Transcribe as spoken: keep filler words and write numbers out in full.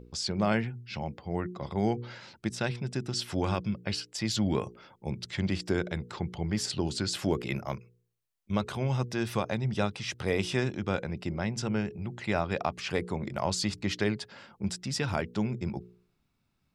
National Jean-Paul Garot bezeichnete das Vorhaben als Zäsur und kündigte ein kompromissloses Vorgehen an. Macron hatte vor einem Jahr Gespräche über eine gemeinsame nukleare Abschreckung in Aussicht gestellt und diese Haltung im